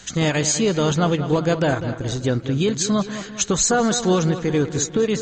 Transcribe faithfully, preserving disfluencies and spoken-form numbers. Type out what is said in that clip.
Россия должна быть благодарна президенту Ельцину, что в самый сложный период истории